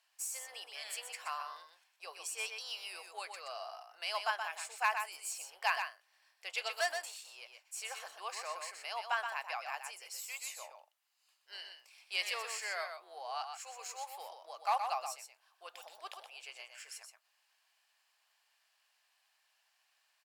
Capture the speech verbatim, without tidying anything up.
心里面经常有一些抑郁或者没有办法抒发自己情感的这个问题，其实很多时候是没有办法表达自己的需求。嗯，也就是我舒不舒服，我高不高兴，我同不同意这件事情。